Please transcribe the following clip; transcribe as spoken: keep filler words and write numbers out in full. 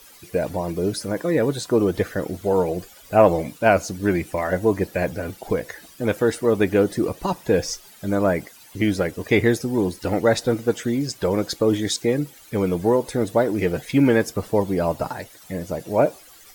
that bond boost. I'm like, oh yeah, we'll just go to a different world. That'll, that's really far. We'll get that done quick. In the first world, they go to Apoptis, and they're like, he was like, okay, here's the rules. Don't rest under the trees. Don't expose your skin. And when the world turns white, we have a few minutes before we all die. And it's like, what?